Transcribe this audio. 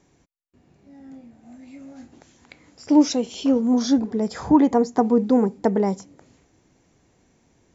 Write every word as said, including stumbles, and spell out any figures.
слушай фил мужик блядь хули там с тобой думать то блядь